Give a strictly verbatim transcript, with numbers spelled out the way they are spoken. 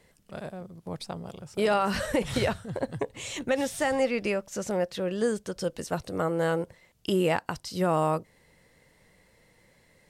vårt samhälle. Så. Ja, ja. Men sen är det ju det också som jag tror är lite typiskt Vattumannen är att jag